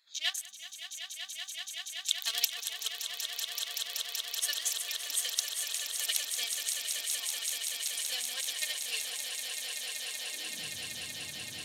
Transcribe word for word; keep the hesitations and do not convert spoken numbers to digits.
Just, just, just, just, just, just, just, just, just, just, so this is your consistency. Then what could it do?